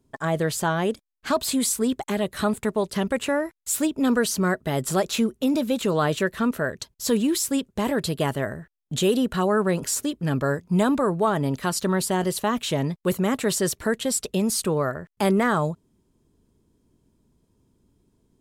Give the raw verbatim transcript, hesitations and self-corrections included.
either side helps you sleep at a comfortable temperature. Sleep Number smart beds let you individualize your comfort so you sleep better together. J D Power ranks Sleep Number number one in customer satisfaction with mattresses purchased in-store. And now,